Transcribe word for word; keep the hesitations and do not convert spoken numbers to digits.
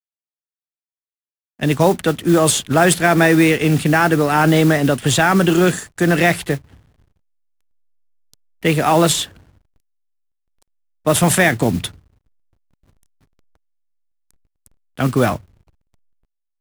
En ik hoop dat u als luisteraar mij weer in genade wil aannemen en dat we samen de rug kunnen rechten tegen alles wat van ver komt. Dank u wel.